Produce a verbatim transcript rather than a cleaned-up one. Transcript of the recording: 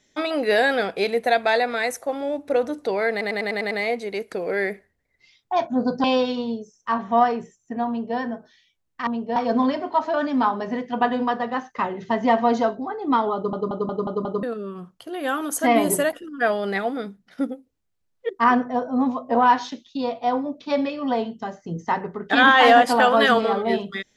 não me engano, ele trabalha mais como produtor, né, né, né, né, né, né, diretor. É, produtor fez a voz, se não me engano. Ah, me engano, eu não lembro qual foi o animal, mas ele trabalhou em Madagascar. Ele fazia a voz de algum animal lá do, do, do, do, do, do, do... Eu- Que legal, não sabia. Sério. Será que não é o Nelman? Ah, eu, eu, não vou- eu acho que é, é um que é meio lento, assim, sabe? Porque ele Ah, faz eu acho que é aquela o voz meio Nelman mesmo. lenta.